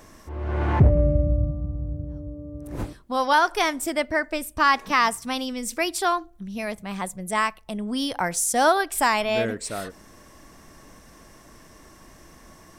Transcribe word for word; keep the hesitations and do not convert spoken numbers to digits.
Well, welcome to the Purpose Podcast. My name is Rachel. I'm here with my husband, Zach, and we are so excited. Very excited.